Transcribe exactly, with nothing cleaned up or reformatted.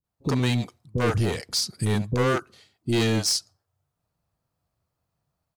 welcoming Bert Hicks. And Bert is